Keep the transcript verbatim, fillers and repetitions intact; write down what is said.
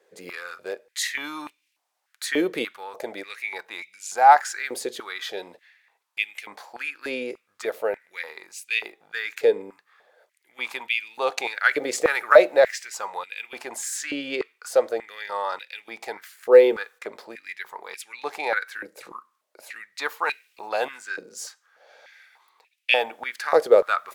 idea that two two people can be looking at the exact same situation in completely different ways. They they can we can be looking I can be standing right next to someone and we can see something going on and we can frame it completely different ways. We're looking at it through through through different lenses. And we've talked about that